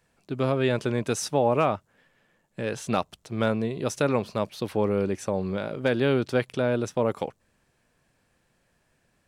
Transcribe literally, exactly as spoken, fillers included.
Du behöver egentligen inte svara eh, snabbt, men jag ställer dem snabbt så får du liksom välja att utveckla eller svara kort.